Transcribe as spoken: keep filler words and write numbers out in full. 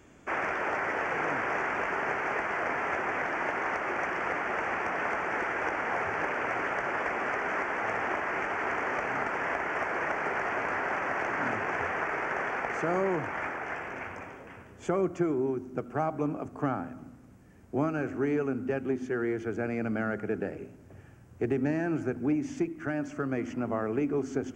So, so too, the problem of crime, one as real and deadly serious as any in America today. It demands that we seek transformation of our legal system